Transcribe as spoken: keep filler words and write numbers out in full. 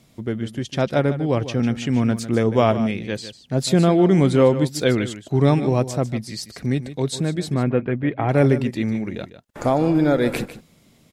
უბებისთვის ჩატარებულ არჩევნებში მონაწილეობა არ მიიღეს. ნაციონალური მოძრაობის წევრის გურამ ლაცაბიძის თქმით, ოცნების მანდატები არალეგიტიმურია. გამომდინარე იქით,